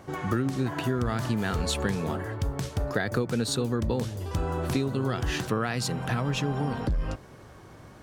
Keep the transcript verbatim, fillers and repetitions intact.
Brewed with pure Rocky Mountain spring water. Crack open a silver bullet. Feel the rush. Verizon powers your world.